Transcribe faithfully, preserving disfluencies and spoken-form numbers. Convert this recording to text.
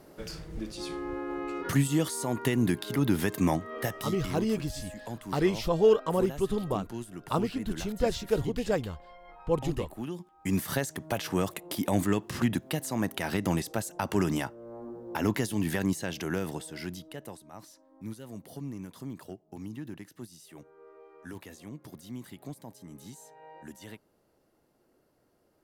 des tissus. Plusieurs centaines de kilos de vêtements, tapis আমি হারিয়ে গেছি আর এই শহর আমার এই প্রথমবার আমি কিন্তু চিন্তার শিকার হতে চাই না পর্যটক une fresque patchwork qui enveloppe plus de quatre cents mètres carrés dans l'espace Apollonia. À l'occasion du vernissage de l'œuvre ce jeudi quatorze mars, nous avons promené notre micro au milieu de l'exposition. L'occasion pour Dimitri Constantinidis, le directeur